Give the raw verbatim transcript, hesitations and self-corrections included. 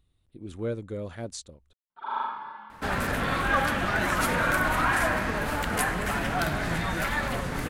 It was where the girl had stopped.